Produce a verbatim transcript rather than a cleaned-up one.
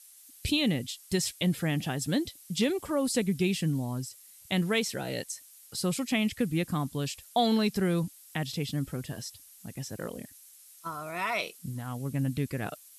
peonage disenfranchisement, Jim Crow segregation laws, and race riots, social change could be accomplished only through agitation and protest, like I said earlier. All right. Now we're going to duke it out.